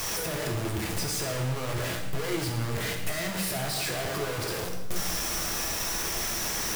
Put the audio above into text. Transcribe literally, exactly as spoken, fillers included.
effectively to sell milk, raise milk, and fast-track growth.